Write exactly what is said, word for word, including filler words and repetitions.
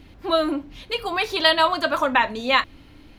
มึงนี่กูไม่คิดแล้วนะว่ามึงจะเป็นคนแบบนี้อ่ะ